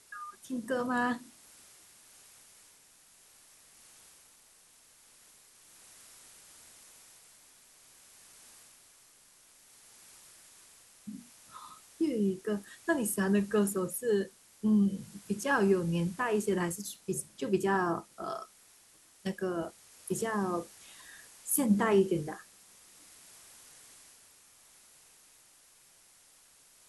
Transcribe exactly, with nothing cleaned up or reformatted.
听歌吗？粤语歌，那你喜欢的歌手是嗯比较有年代一些的，还是比就比较呃那个比较现代一点的啊